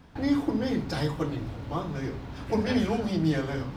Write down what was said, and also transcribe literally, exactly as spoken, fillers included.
นี่คุณไม่เห็นใจคนอย่างผมบ้างเลยเหรอคุณไม่มีลูกมีเมียเลยเหรอ